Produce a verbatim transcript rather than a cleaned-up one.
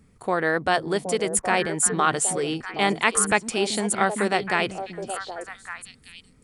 quarter but lifted its guidance modestly, and expectations are for that guidance.